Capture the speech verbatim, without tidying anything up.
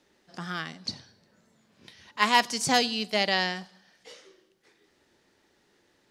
behind. I have to tell you that uh,